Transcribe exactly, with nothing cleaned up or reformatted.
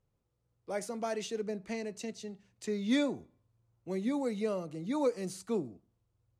Like somebody should have been paying attention to you when you were young and you were in school.